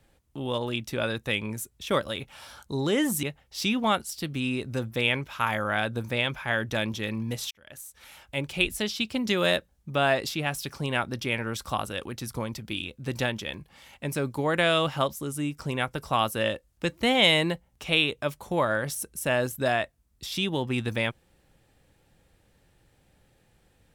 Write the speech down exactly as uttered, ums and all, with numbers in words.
will lead to other things shortly. Lizzie, she wants to be the Vampira, the vampire dungeon mistress. And Kate says she can do it, but she has to clean out the janitor's closet, which is going to be the dungeon. And so Gordo helps Lizzie clean out the closet. But then Kate, of course, says that she will be the vampire.